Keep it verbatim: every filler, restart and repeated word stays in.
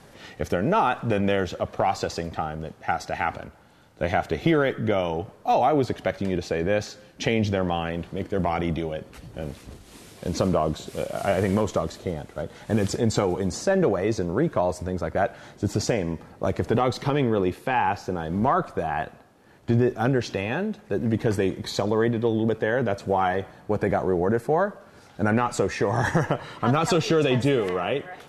If they're not, then there's a processing time that has to happen. They have to hear it, go, oh, I was expecting you to say this, change their mind, make their body do it. And and some dogs, uh, I think most dogs can't, right? And it's and so in sendaways and recalls and things like that, it's the same. Like if the dog's coming really fast and I mark that, do they understand that because they accelerated a little bit there, that's why what they got rewarded for? And I'm not so sure. I'm not so sure they do, right?